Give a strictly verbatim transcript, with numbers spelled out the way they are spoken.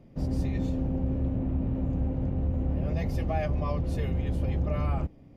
Esqueci isso. Onde é que você vai arrumar outro serviço aí pra...